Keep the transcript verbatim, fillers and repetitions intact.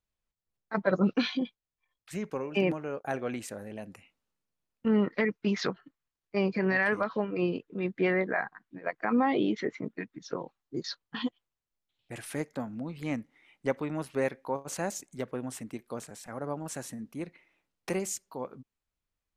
Ah, perdón. Sí, por Eh, último, lo- algo liso, adelante. mm, el piso. En general Ok, bajo mi, mi pie de la, de la cama y se siente el piso liso. perfecto, muy bien. Ya pudimos ver cosas, ya podemos sentir cosas. Ahora vamos a sentir tres cosas.